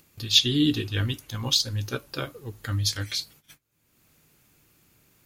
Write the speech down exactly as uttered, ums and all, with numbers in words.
šiiidid ja mitme moslemi tätta hukkamiseks.